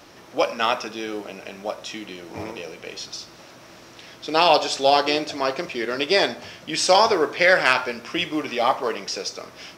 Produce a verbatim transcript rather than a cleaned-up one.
what not to do and, and what to do mm-hmm. on a daily basis. So now I'll just log into my computer, and again, you saw the repair happen pre-boot of the operating system.